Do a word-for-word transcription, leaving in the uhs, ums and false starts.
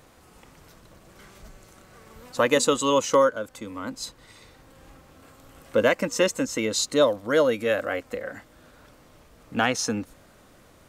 So I guess it was a little short of two months. But that consistency is still really good right there. Nice and